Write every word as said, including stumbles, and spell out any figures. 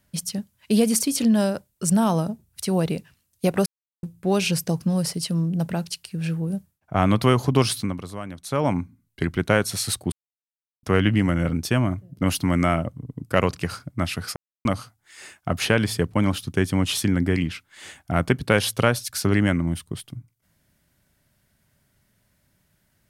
И я действительно знала в теории. Я просто позже столкнулась с этим на практике вживую. А, но твое художественное образование в целом переплетается с искусством. Твоя любимая, наверное, тема, потому что мы на коротких наших салонах общались, и я понял, что ты этим очень сильно горишь. А ты питаешь страсть к современному искусству.